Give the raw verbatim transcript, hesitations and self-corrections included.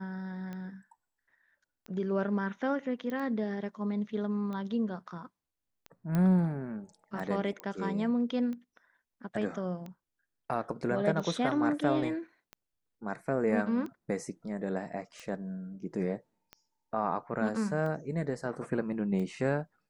di luar Marvel kira-kira ada rekomen film lagi nggak, Kak? Hmm, Favorit ada kakaknya mungkin apa Aduh. itu? Uh, kebetulan Boleh kan aku suka Marvel mungkin? nih. Marvel yang mm-hmm. basicnya adalah action gitu ya. Uh, aku rasa mm-hmm. ini ada satu film Indonesia